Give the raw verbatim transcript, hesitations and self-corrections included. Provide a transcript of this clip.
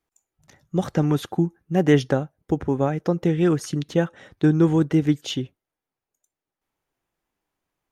Morte à Moscou, Nadejda Popova est enterrée au cimetière de Novodevitchi.